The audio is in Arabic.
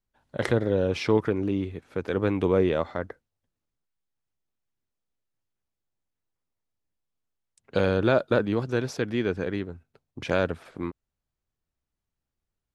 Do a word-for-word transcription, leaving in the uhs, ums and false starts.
اخر شو كان ليه في تقريبا دبي او حاجه. أه لا لا، دي واحده لسه جديده تقريبا. مش عارف.